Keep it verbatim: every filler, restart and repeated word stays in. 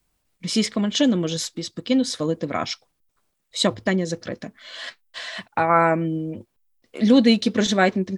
Російська меншина може собі спокійно свалити вражку. Все, питання закрите. А, люди, які проживають на